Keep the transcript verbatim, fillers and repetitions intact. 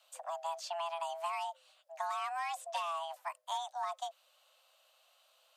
With that, she made it a very glamorous day for eight lucky...